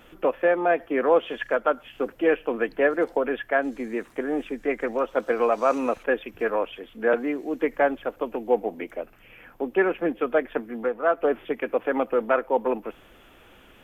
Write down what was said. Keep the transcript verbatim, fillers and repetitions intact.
Το θέμα κυρώσεις κατά της Τουρκίας τον Δεκέμβριο, χωρίς καν τη διευκρίνηση τι ακριβώς θα περιλαμβάνουν αυτές οι κυρώσεις. Δηλαδή ούτε καν σε αυτόν τον κόπο μπήκαν. Ο κύριος Μητσοτάκης από την πλευρά του έθεσε και το θέμα του εμπάρκου όπλων προς